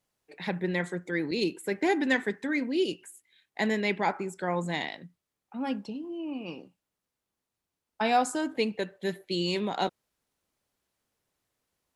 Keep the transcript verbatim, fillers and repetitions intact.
had been there for three weeks. Like they had been there for three weeks. And then they brought these girls in. I'm like, dang. I also think that the theme of